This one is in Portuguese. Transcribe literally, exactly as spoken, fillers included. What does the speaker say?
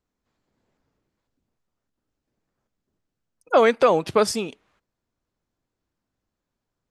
Não, então, tipo assim,